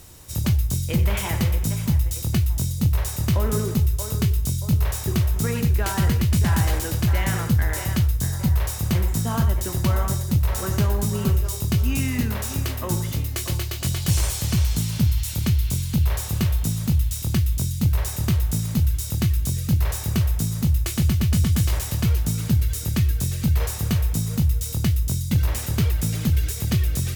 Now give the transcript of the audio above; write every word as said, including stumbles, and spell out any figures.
in the heavens. Oh, the great God of the sky looked down on earth and saw that the world was only a huge ocean.